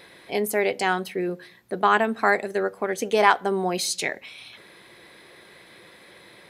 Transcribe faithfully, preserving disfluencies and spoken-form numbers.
Insert it down through the bottom part of the recorder to get out the moisture.